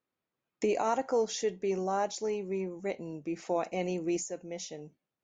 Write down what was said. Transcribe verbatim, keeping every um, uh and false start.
The article should be largely rewritten before any resubmission.